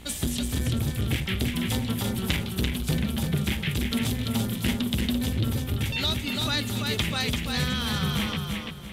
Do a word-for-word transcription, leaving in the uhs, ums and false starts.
Love you, fight, fight, fight, fight.